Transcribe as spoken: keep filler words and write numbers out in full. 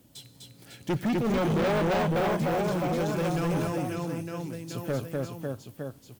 Do people know more about baptism because they know? It's a fair, fair, fair, fair, fair.